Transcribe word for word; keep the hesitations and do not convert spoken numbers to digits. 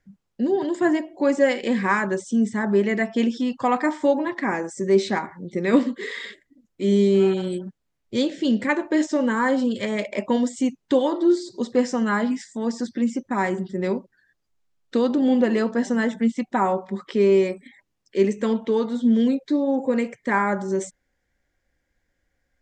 não, não fazer coisa errada, assim, sabe? Ele é daquele que coloca fogo na casa, se deixar, entendeu? E, e, enfim, cada personagem é, é como se todos os personagens fossem os principais, entendeu? Todo mundo ali é o personagem principal, porque eles estão todos muito conectados, assim.